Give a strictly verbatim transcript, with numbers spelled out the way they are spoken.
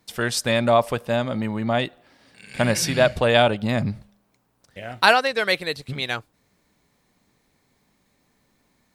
first standoff with them. I mean, we might kind of see that play out again. Yeah. I don't think they're making it to Camino.